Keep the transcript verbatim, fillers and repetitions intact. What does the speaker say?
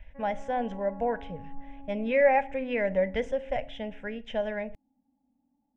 My sons were abortive, and year after year their disaffection for each other increased.